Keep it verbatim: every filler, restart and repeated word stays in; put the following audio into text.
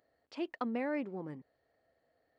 Take a married woman.